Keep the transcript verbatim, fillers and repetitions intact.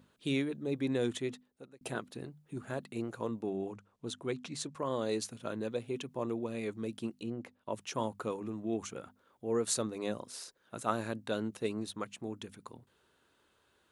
Here it may be noted that the captain, who had ink on board, was greatly surprised that I never hit upon a way of making ink of charcoal and water, or of something else, as I had done things much more difficult.